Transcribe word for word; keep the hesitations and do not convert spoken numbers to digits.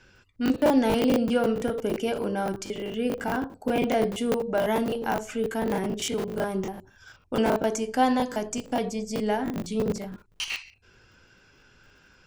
Mto Naili ndio mto pekee unaotiririka kwenda juu barani Afrika na nchi Uganda. Unapatikana katika jiji la Jinja.